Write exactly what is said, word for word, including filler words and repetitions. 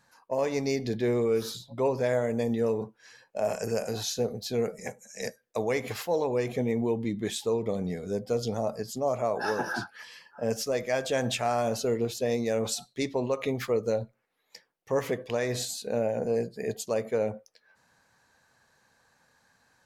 All you need to do is go there, and then you'll uh, awake, full awakening will be bestowed on you. That doesn't. How, it's not how it works. It's like Ajahn Chah sort of saying, you know, people looking for the perfect place. Uh, it, it's like a